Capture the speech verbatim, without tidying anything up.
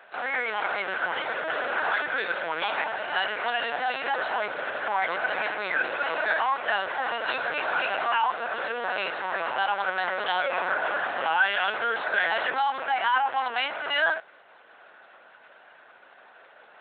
I really want to say this one. I agree with this one. Okay. I just wanted to tell you that choice before I just get weird. Okay. Also, since you keep speaking out, this is doing case for you. I don't want to mess it up. I understand. As your mom would say, I don't want to mess it up.